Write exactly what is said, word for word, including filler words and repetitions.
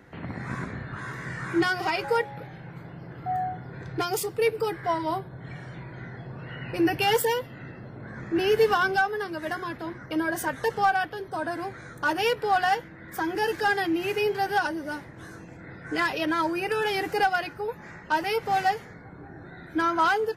நாங்க ஹைகோர்ட் நாங்க supreme court போவோம். இந்த கேஸ நீதி வாங்காம நாங்க விட மாட்டோம். என்னோட சட்ட போராட்டம் தொடரும். அதே போல சங்கருக்கான நீதின்றது அதுதான். நான் உயிரோட இருக்கிற வரைக்கும் அதே போல நான் வாழ்ந்து